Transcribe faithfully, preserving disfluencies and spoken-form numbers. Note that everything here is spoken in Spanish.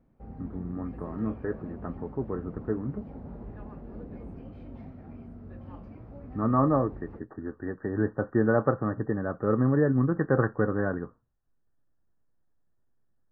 Un montón, no sé, pues yo tampoco, por eso te pregunto. No, no, no, que, que, que, yo te- que le estás pidiendo a la persona que tiene la peor memoria del mundo que te recuerde algo.